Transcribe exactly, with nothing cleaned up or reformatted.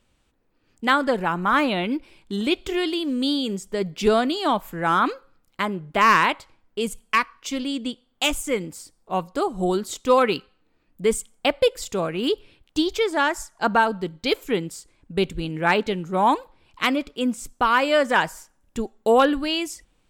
Now the Ramayana literally means the journey of Ram, and that is actually the essence of the whole story. This epic story teaches us about the difference between right and wrong, and it inspires us to always